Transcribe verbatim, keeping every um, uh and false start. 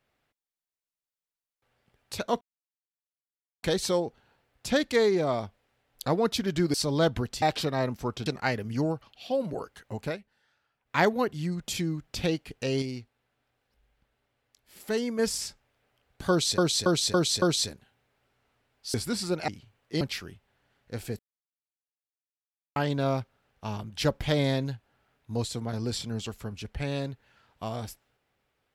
Okay, so take a, uh, I want you to do the celebrity action item for today's item, your homework, okay? I want you to take a famous person, person, person, person, person. This, this is an entry. If it's China, um, Japan, most of my listeners are from Japan, uh,